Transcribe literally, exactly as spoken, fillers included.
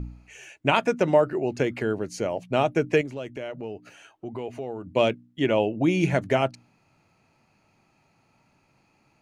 Not that the market will take care of itself, not that things like that will will go forward, but, you know, we have got